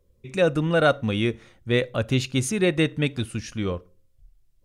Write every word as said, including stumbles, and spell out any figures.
adımlar atmayı ve ateşkesi reddetmekle suçluyor.